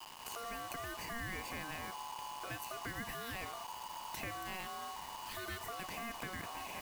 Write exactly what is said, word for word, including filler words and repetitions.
และที่บางท่านทำงานให้ได้คุณภาพตลอดนะครับ